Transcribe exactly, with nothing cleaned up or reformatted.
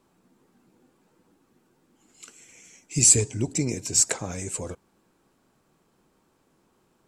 He sat looking at the sky for